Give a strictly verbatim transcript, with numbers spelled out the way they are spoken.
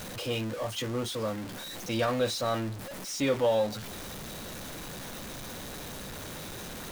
king of Jerusalem, the younger son, Theobald.